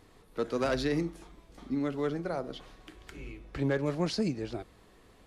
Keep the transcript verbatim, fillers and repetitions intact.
para toda a gente e umas boas entradas. E primeiro umas boas saídas, não é?